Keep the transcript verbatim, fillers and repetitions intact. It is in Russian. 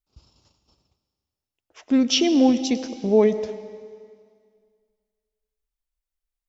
включи мультик вольт